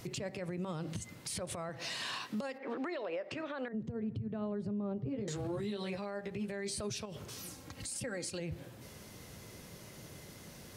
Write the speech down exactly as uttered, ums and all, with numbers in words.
check every month so far. But really, at two hundred thirty-two dollars a month, it is really hard to be very social. Seriously.